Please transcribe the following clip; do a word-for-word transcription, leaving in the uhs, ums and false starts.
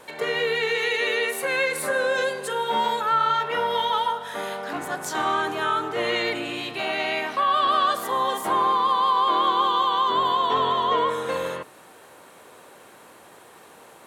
뜻에 순종하며 감사 찬양 드리게 하소서.